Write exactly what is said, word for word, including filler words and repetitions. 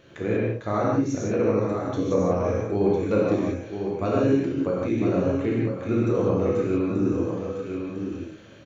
காஞ்சி சங்கரவர்மனார் சொந்தமாக ஓர் இடத்தில் பதினெட்டு பட்டியலில் கிறிஸ்தவ மதத்திலிருந்து